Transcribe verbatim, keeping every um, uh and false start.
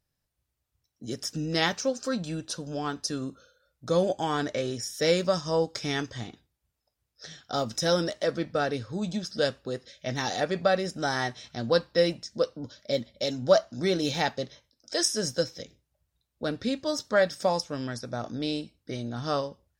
It's natural for you to want to go on a save a hoe campaign of telling everybody who you slept with and how everybody's lying and what they what and and what really happened. This is the thing. When people spread false rumors about me being a hoe